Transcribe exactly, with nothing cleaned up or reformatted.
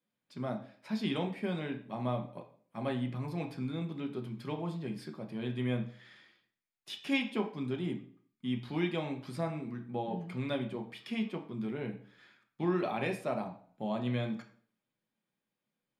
지만 사실 이런 표현을 아마 어, 아마 이 방송을 듣는 분들도 좀 들어보신 적 있을 것 같아요. 예를 들면 티케이 쪽 분들이 이 부울경 부산 뭐 음. 경남 이쪽 피케이 쪽 분들을 물 아랫사람 뭐 아니면